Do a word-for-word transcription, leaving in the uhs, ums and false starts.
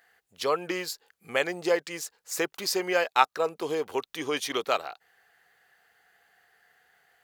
Jaundice, meningitis, সেপ্টিসেমিয়ায় আক্রান্ত হয়ে ভর্তি হয়েছিল তারা।